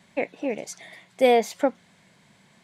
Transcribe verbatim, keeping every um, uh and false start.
Here, here it is. This pro